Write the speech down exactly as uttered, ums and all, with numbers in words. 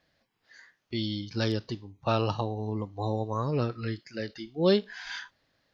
ពីលេខទីbảyរហូតលំហមកលើលេខលេខទីមួយ